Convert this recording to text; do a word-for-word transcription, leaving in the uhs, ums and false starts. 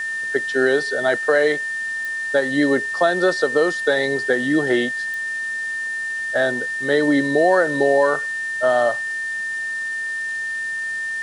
the picture is. And I pray that you would cleanse us of those things that you hate. And may we more and more uh,